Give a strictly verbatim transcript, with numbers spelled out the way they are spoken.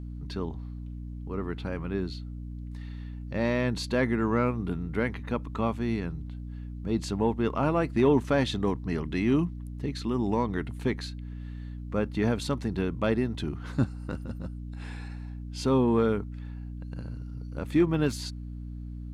until whatever time it is, and staggered around and drank a cup of coffee and made some oatmeal. I like the old-fashioned oatmeal. Do you? It takes a little longer to fix, but you have something to bite into. So uh, uh, a few minutes